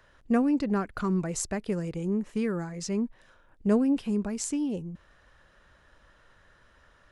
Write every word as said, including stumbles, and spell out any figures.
Knowing did not come by speculating, theorizing. Knowing came by seeing.